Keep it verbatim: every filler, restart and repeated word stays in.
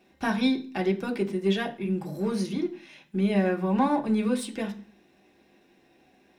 Paris, à l'époque, était déjà une grosse ville, mais heu, vraiment au niveau super